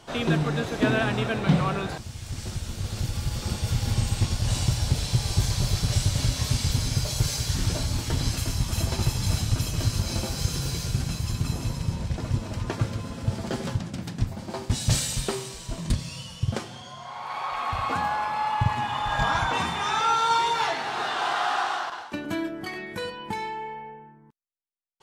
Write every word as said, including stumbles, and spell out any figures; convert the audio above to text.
Team that put this together, and even McDonald's.